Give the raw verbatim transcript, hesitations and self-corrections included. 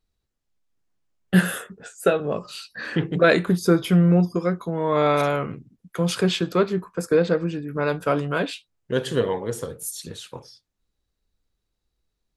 Ça marche. Bah écoute, ça, tu me montreras quand, euh, quand je serai chez toi, du coup, parce que là, j'avoue, j'ai du mal à me faire l'image. Là, tu verras, en vrai, ça va être stylé, je pense.